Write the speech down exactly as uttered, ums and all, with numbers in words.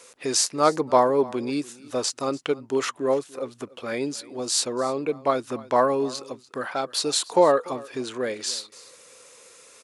His snug burrow beneath the stunted bush growth of the plains was surrounded by the burrows of perhaps a score of his race.